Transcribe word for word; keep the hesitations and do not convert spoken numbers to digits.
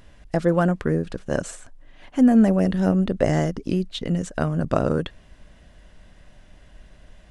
Everyone approved of this, and then they went home to bed, each in his own abode.